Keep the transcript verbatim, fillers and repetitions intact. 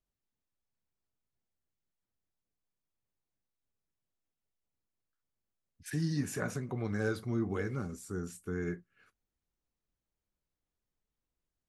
Sí, se hacen comunidades muy buenas. Este,